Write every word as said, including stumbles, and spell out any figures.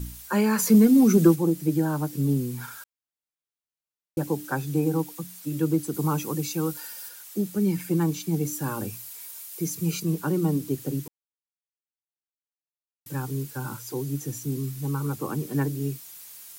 A já si nemůžu dovolit vydělávat míň. Jako každý rok od té doby, co Tomáš odešel, úplně finančně vysály. Ty směšný alimenty, který právníka a soudit se s ním, nemám na to ani energii.